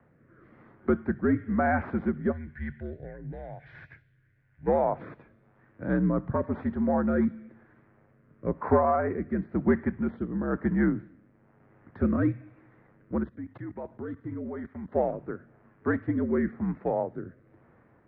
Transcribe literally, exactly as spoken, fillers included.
But the great masses of young people are lost. Lost. And my prophecy tomorrow night, a cry against the wickedness of American youth. Tonight, I want to speak to you about breaking away from Father. Breaking away from Father.